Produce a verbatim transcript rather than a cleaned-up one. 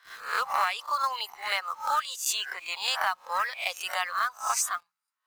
Le poids économique ou même politique des mégapoles est également croissant.